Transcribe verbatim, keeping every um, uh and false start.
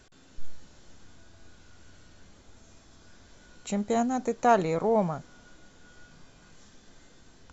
чемпионат италии рома